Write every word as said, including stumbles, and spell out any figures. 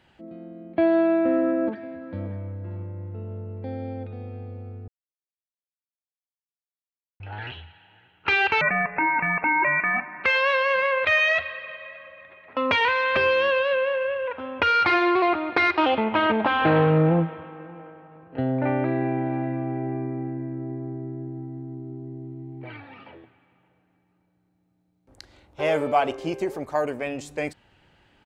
Hey everybody, Keith here from Carter Vintage. Thanks.